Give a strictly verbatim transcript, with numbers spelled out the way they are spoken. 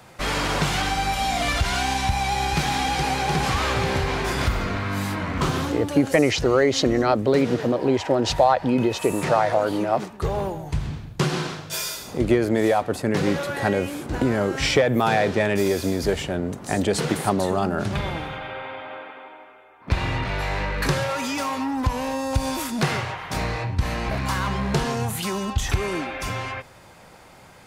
If you finish the race and you're not bleeding from at least one spot, you just didn't try hard enough. It gives me the opportunity to kind of, you know, shed my identity as a musician and just become a runner.